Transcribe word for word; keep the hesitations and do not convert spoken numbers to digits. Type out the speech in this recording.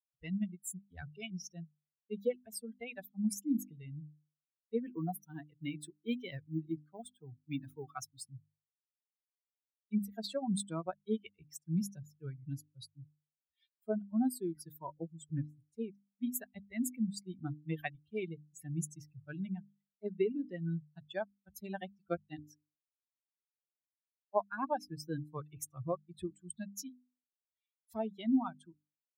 bandmilitsen i Afghanistan ved hjælp af soldater fra muslimske lande. Det vil understrege, at NATO ikke er ude i et korstog, mener Fogh Rasmussen. Integrationen stopper ikke ekstremister, skriver Jyllandsposten. For en undersøgelse fra Aarhus Universitet viser, at danske muslimer med radikale islamistiske holdninger er veluddannede, har job og taler rigtig godt dansk. Og arbejdsløsheden får et ekstra hop i to tusind og ti. Fra januar